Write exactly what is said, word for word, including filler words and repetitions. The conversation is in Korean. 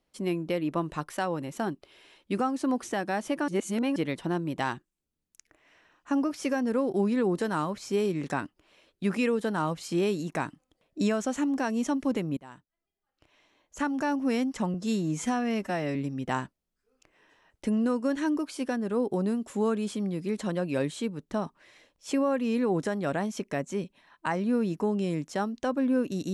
진행될 이번 박사원에선 유광수 목사가 세 가지 메시지를 전합니다. 한국 시간으로 오일 오전 아홉 시에 일 강, 육일 오전 아홉 시에 이 강, 이어서 삼 강이 선포됩니다. 삼 강 후엔 정기 이사회가 열립니다. 등록은 한국 시간으로 오는 구월 이십육일 저녁 열 시부터 시월 이일 오전 열한 시까지 알유 이공이일 점 더블유이이